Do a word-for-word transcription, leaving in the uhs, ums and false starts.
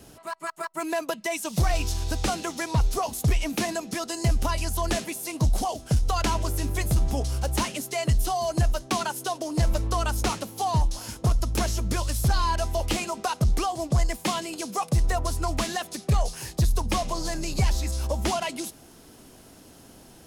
Remember days of rage, the thunder in my throat, spitting venom, building empires on every single quote. Thought I was invincible, a titan standing tall. Never thought I'd stumble, never thought I'd start to fall. But the pressure built inside, a volcano about to blow. And when it finally erupted, there was nowhere left to go, just the rubble and the ashes of what I used to